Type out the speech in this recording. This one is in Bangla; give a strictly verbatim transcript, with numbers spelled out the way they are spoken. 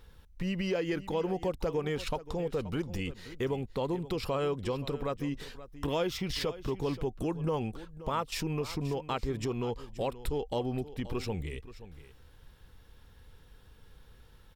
পিবিআই এর কর্মকর্তাগণের সক্ষমতা বৃদ্ধি এবং তদন্ত সহায়ক যন্ত্রপাতি ক্রয় শীর্ষক প্রকল্প কোড নং পাঁচ শূন্য শূন্য আটের জন্য অর্থ অবমুক্তি প্রসঙ্গে